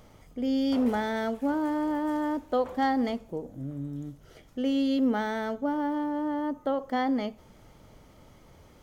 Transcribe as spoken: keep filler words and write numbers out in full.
lima wato caneco, lima wato caneco.